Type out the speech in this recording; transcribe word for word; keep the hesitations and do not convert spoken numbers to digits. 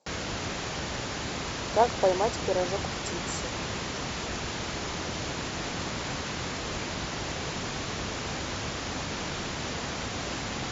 как поймать пирожок птицы?